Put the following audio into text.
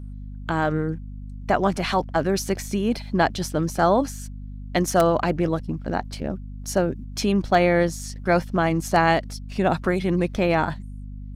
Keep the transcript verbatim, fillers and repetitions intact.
um, that want to help others succeed, not just themselves. And so I'd be looking for that too. So team players, growth mindset, you can operate in the chaos.